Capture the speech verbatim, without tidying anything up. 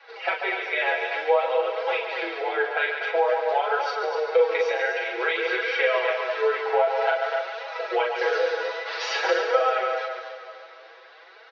Cafe Gas, one point two water type, torque, water sport, focus energy, razor shell, Fury quad, wonder, survive.